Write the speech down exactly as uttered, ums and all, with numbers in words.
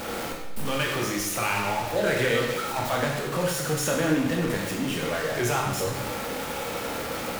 non è così strano. Guarda che ha pagato, cosa, cosa sapeva Nintendo che ti dice, ragazzi? Esatto.